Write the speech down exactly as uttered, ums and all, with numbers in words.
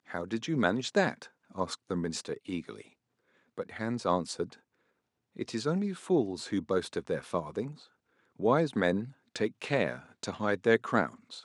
"How did you manage that?" asked the minister eagerly. But Hans answered, "It is only fools who boast of their farthings. Wise men take care to hide their crowns."